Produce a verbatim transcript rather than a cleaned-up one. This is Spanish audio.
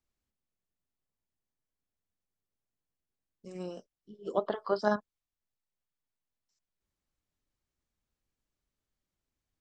Eh, y otra cosa,